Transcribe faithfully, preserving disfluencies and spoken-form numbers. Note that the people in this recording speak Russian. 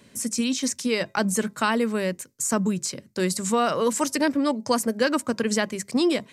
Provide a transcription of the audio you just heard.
сатирически отзеркаливает события. То есть в «Форресте Гампе» много классных гэгов, которые взяты из книги,